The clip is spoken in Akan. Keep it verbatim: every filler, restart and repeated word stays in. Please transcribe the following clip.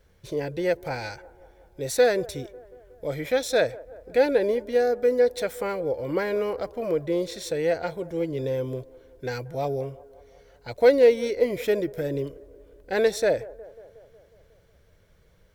hiadeɛ paa. Ne sɛ nti, wɔhwehwɛ sɛ Ghanani biara benya kyɛfa wɔ ɔman no apɔmuden hyehyɛeɛ ahodoɔ nyinaa mu na aboa wɔn. Akwanya yi nhwɛ nipa anim, ɛne sɛ